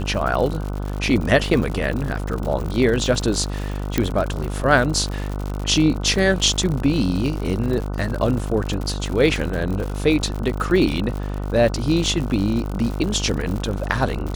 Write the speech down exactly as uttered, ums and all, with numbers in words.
child. She met him again after long years, just as she was about to leave France. She chanced to be in an unfortunate situation, and fate decreed that he should be the instrument of adding